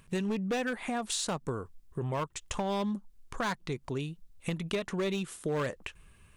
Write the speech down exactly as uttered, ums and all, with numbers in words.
"Then we'd better have supper," remarked Tom practically, "and get ready for it."